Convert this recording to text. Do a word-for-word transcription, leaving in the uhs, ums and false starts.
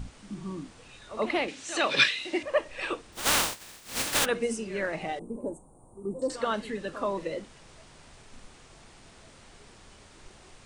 Mm-hmm. Okay, so we've got a busy year ahead because we've just gone through the COVID.